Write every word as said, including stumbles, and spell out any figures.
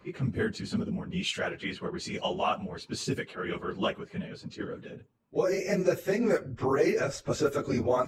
compared to some of the more niche strategies where we see a lot more specific carryover, like with Kineos and Tiro did. Well, and the thing that Brea specifically wants